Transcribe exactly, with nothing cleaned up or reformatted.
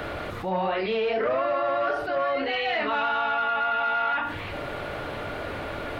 полі росту нема.